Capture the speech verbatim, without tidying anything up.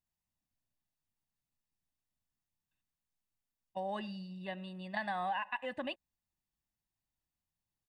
Olha, menina, não. A- a- Eu também.